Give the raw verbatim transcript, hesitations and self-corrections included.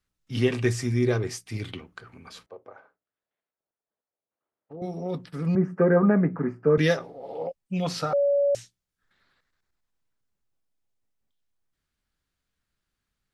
y él decide ir a vestirlo, cabrón, a su papá. Oh, una historia, una microhistoria, oh, no sabes.